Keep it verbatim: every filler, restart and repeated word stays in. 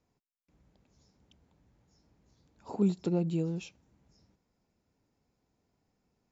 хули ты тогда делаешь